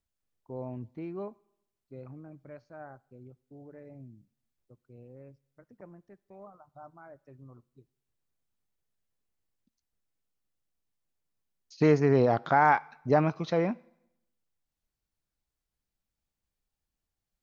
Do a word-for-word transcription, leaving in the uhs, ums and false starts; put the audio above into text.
Contigo, que es una empresa que ellos cubren lo que es prácticamente toda la gama de tecnología. Sí, sí, sí, acá, ¿ya me escucha bien?